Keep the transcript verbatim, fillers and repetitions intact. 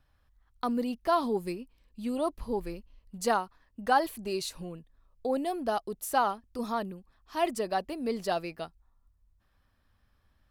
America ਹੋਵੇ, Europe ਹੋਵੇ ਜਾਂ ਗਲਫ ਦੇਸ਼ ਹੋਣ, ਓਣਮ ਦਾ ਉਤਸ਼ਾਹ ਤੁਹਾਨੂੰ ਹਰ ਜਗ੍ਹਾ ਤੇ ਮਿਲ ਜਾਵੇਗਾ।